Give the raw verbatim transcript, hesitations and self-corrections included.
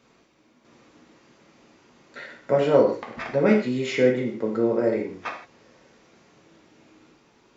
Пожалуйста, давайте еще один поговорим.